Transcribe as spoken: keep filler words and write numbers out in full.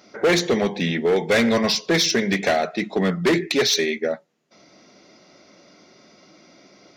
Per questo motivo vengono spesso indicati come becchi a sega.